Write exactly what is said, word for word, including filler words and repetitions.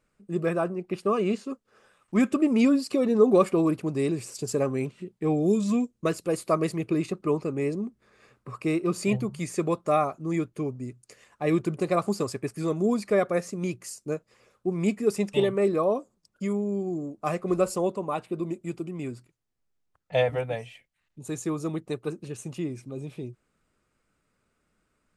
Liberdade em questão é isso. O YouTube Music, eu ele não gosto do algoritmo deles, sinceramente. Eu uso, mas pra escutar mais minha playlist pronta mesmo. Porque eu sinto Uhum. que se eu botar no YouTube, aí o YouTube tem aquela função, você pesquisa uma música e aparece mix, né? O mix eu sinto que ele é Sim, melhor que o, a recomendação automática do Mi- YouTube Music. é Não sei se verdade. não sei se você usa muito tempo pra já sentir isso, mas enfim.